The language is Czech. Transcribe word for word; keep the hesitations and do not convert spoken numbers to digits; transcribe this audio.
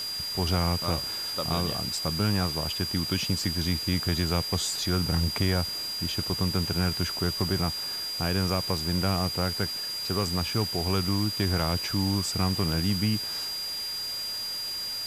pořád a, a, stabilně. a, a stabilně a zvláště ty útočníci, kteří chtějí každý zápas střílet branky a když je potom ten trenér trošku jakoby na, na jeden zápas vyndá a tak, tak třeba z našeho pohledu těch hráčů se nám to nelíbí.